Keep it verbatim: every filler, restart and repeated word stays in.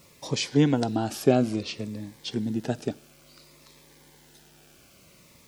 חושבים על המעשה הזה של, של מדיטציה.